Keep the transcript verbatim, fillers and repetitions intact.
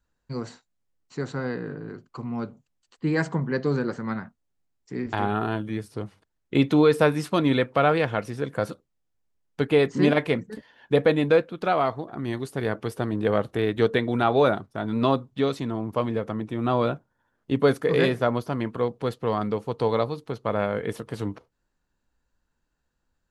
amigos. Sí, o sea, eh, como días completos de la semana. Sí, sí. Ah, listo. ¿Y tú estás disponible para viajar si es el caso? Porque mira Sí, que sí. dependiendo de tu trabajo, a mí me gustaría pues también llevarte, yo tengo una boda, o sea, no yo, sino un familiar también tiene una boda. Y pues que, Ok. eh, estamos también pro- pues probando fotógrafos pues para eso que son